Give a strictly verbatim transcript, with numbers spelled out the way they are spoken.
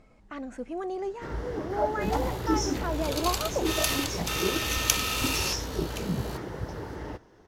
อ่านหนังสือพิมพ์วันนี้หรือยังรู้ไหมกลายเป็นข่าวใหญ่แล้ว